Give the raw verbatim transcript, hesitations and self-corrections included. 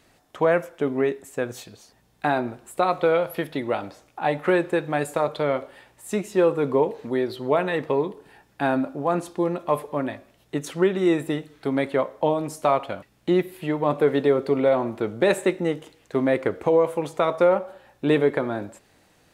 twelve degrees Celsius. And starter fifty grams. I created my starter six years ago with one apple and one spoon of honey. It's really easy to make your own starter. If you want a video to learn the best technique to make a powerful starter, leave a comment.